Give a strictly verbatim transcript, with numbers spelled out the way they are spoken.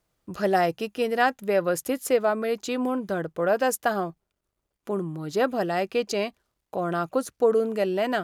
भलायकी केंद्रांत वेवस्थीत सेवा मेळची म्हूण धडपडत आसतां हांव, पूण म्हजे भलायकेचें कोणाकूच पडून गेल्लें ना.